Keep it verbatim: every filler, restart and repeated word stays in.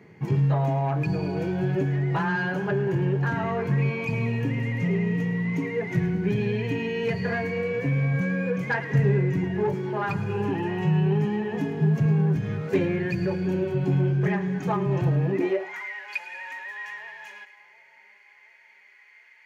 ตอนหนูป่ามันเอาวีวีตรึงตัดพวกกลับเป็นดุงประสงค์